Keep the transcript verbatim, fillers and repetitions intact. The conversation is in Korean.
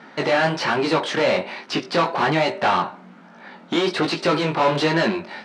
대한 장기 적출에 직접 관여했다. 이 조직적인 범죄는